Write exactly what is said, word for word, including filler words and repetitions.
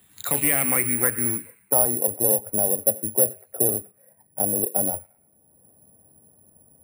Cofia mae hi wedi dau o'r gloch nawr, felly gwell cwrdd â nhw yna.